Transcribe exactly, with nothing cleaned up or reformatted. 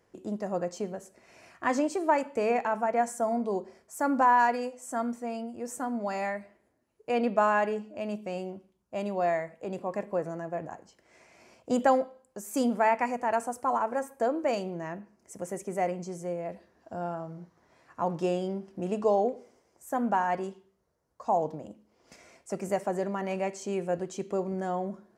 interrogativas, a gente vai ter a variação do somebody, something e o somewhere, anybody, anything, anywhere, any qualquer coisa, na verdade. Então, sim, vai acarretar essas palavras também, né? Se vocês quiserem dizer um, alguém me ligou, somebody called me. Se eu quiser fazer uma negativa do tipo eu não